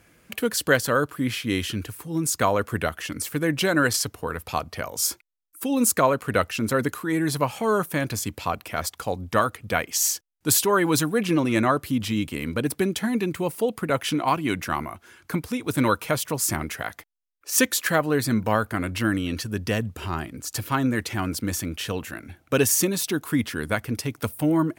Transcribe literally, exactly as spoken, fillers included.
like to express our appreciation to Fool and Scholar Productions for their generous support of Podtails. Fool and Scholar Productions are the creators of a horror fantasy podcast called Dark Dice. The story was originally an R P G game, but it's been turned into a full-production audio drama, complete with an orchestral soundtrack. Six travelers embark on a journey into the Dead Pines to find their town's missing children, but a sinister creature that can take the form